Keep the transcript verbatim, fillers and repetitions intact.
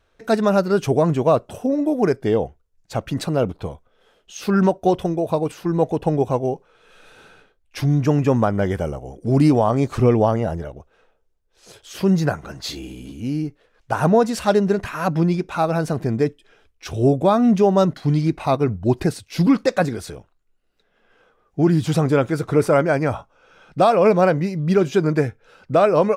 까지만 하더라도 조광조가 통곡을 했대요. 잡힌 첫날부터. 술 먹고 통곡하고 술 먹고 통곡하고 중종 좀 만나게 해달라고. 우리 왕이 그럴 왕이 아니라고. 순진한 건지 나머지 사림들은 다 분위기 파악을 한 상태인데 조광조만 분위기 파악을 못했어. 죽을 때까지 그랬어요. 우리 주상전하께서 그럴 사람이 아니야. 날 얼마나 미, 밀어주셨는데 날 얼마,